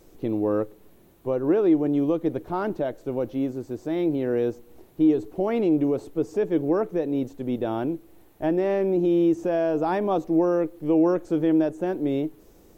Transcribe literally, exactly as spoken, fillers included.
can work. But really, when you look at the context of what Jesus is saying here is, he is pointing to a specific work that needs to be done, and then he says, I must work the works of him that sent me,